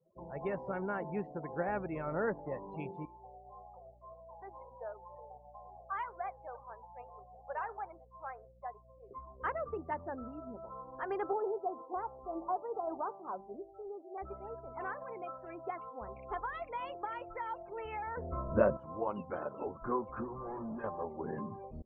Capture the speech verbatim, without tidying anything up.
I guess I'm not used to the gravity on Earth yet, Chi-Chi. Listen, Goku. I let Gohan train with you, but I went in to try and study too. I don't think that's unreasonable. I mean, a boy his age can't spend every day roughhousing. He needs an education, and I want to make sure he gets one. Have I made myself clear? That's one battle Goku will never win.